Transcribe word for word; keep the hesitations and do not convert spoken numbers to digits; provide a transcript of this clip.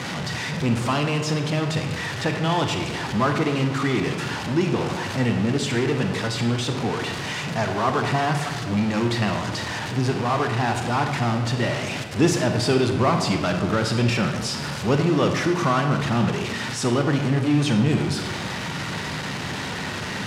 In finance and accounting, technology, marketing and creative, legal, and administrative and customer support. At Robert Half, we know talent. Visit robert half dot com today. This episode is brought to you by Progressive Insurance. Whether you love true crime or comedy, celebrity interviews or news,